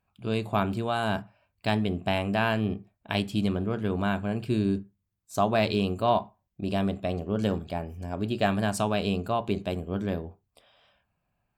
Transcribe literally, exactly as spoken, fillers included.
ด้วยความที่ว่าการเปลี่ยนแปลงด้าน ไอ ที เนี่ยมันรวดเร็วมากเพราะนั้นคือซอฟต์แวร์เองก็มีการเปลี่ยนแปลงอย่างรวดเร็วเหมือนกันนะครับวิธีการพัฒนาซอฟต์แวร์เองก็เปลี่ยนแปลงอย่างรวดเร็ว